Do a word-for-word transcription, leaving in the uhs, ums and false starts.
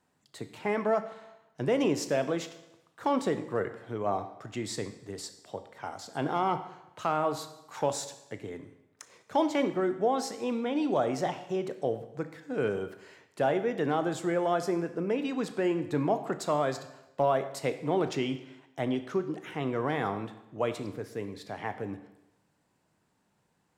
to Canberra, and then he established Content Group, who are producing this podcast, and our paths crossed again. Content Group was in many ways ahead of the curve. David and others realising that the media was being democratised by technology and you couldn't hang around waiting for things to happen.